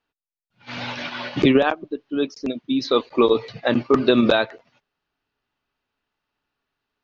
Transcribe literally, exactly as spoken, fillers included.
He wrapped the twigs in a piece of cloth and put them back.